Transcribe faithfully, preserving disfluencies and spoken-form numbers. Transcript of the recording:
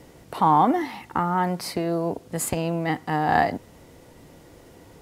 palm onto the same uh,